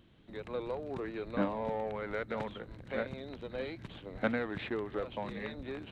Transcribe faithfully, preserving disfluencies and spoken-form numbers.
Get a little older, you know. No, well, that don't. Pains and aches. And that never shows up on you. Hinges.